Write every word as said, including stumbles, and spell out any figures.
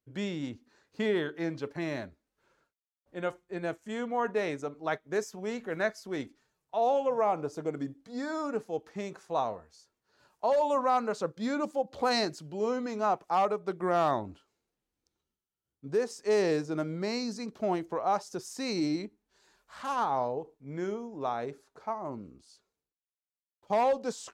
be here in Japan. In a, in a few more days, like this week or next week, all around us are going to be beautiful pink flowers. All around us are beautiful plants blooming up out of the ground. This is an amazing point for us to see how new life comes. Paul describes